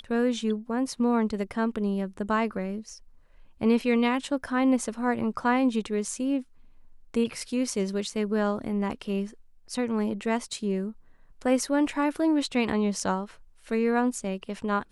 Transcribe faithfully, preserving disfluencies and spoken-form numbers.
throws you once more into the company of the Bygraves, and if your natural kindness of heart inclines you to receive the excuses which they will, in that case, certainly address to you, place one trifling restraint on yourself, for your own sake, if not